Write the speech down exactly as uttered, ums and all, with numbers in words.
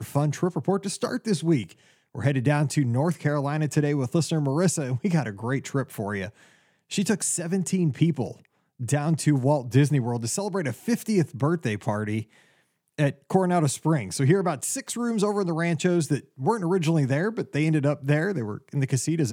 fun trip report to start this week. We're headed down to North Carolina today with listener Marissa, and we got a great trip for you. She took seventeen people down to Walt Disney World to celebrate a fiftieth birthday party at Coronado Springs. So here are about six rooms over in the ranchos that weren't originally there, but they ended up there. They were in the casitas